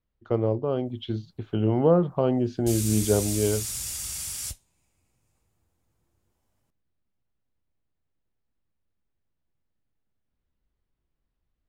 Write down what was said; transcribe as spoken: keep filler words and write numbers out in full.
kanalda hangi çizgi film var, hangisini izleyeceğim diye.